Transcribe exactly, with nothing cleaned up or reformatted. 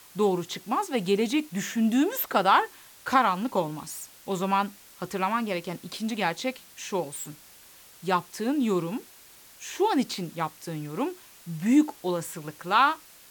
doğru çıkmaz ve gelecek düşündüğümüz kadar karanlık olmaz. O zaman hatırlaman gereken ikinci gerçek şu olsun. Yaptığın yorum, şu an için yaptığın yorum büyük olasılıkla